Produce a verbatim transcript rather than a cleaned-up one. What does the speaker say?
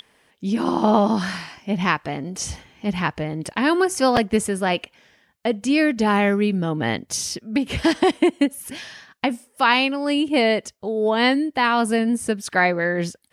Y'all, it happened. It happened. I almost feel like this is like a Dear Diary moment because I finally hit one thousand subscribers.